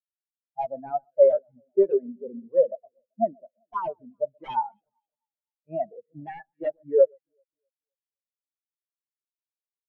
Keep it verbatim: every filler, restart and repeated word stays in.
have announced they are considering getting rid of tens of thousands of jobs. And it's not just Europe.